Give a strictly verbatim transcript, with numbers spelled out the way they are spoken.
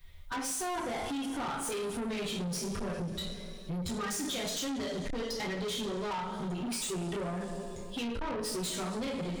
I saw that he thought the information was important, and to my suggestion that we put an additional lock on the east wing door, he opposed a strong negative.